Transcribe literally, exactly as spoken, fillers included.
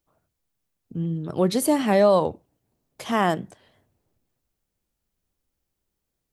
嗯，我之前还有看